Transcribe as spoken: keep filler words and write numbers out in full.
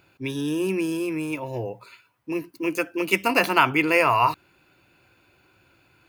มี มี มี โอ้โฮ มึง มึงจะ มึงคิดตั้งแต่สนามบินเลยเหรอ?